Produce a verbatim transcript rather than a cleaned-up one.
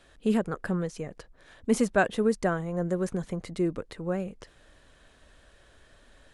He had not come as yet. Missus Boucher was dying, and there was nothing to do but to wait.